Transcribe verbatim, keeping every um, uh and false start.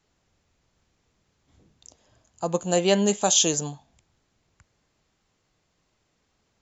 обыкновенный фашизм